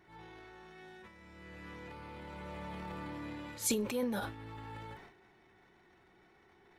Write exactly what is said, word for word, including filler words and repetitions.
sintiendo